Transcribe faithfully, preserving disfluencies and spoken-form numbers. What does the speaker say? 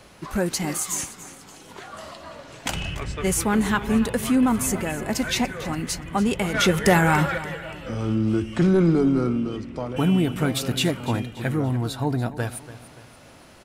Protests. This one happened a few months ago at a checkpoint on the edge of Daraa. When we approached the checkpoint, everyone was holding up their